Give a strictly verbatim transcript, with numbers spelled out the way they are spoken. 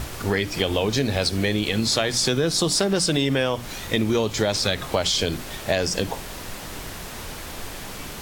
great theologian, has many insights to this. So send us an email and we'll address that question as a